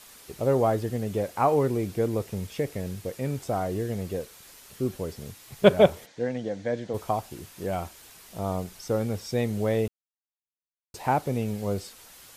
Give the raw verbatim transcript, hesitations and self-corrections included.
Otherwise, you're going to get outwardly good-looking chicken, but inside you're going to get food poisoning. Yeah. You're going to get vegetal coffee. Yeah. Um, so in the same way, what's happening was